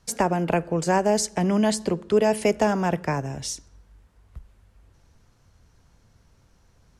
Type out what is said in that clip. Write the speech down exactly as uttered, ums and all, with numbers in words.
estaven recolzades en una estructura feta amb arcades.